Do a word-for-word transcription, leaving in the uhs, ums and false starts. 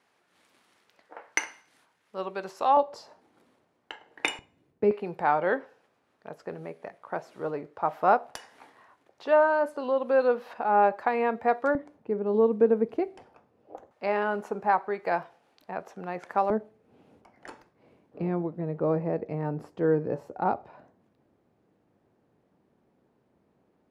A little bit of salt, baking powder. That's going to make that crust really puff up. Just a little bit of uh, cayenne pepper, give it a little bit of a kick. And some paprika, add some nice color. And we're going to go ahead and stir this up.